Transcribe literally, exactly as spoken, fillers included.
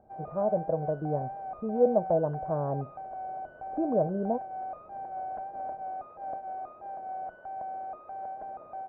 กินข้าวกันตรงระเบียงที่ยื่นลงไปลำธารที่เหมืองมีแม่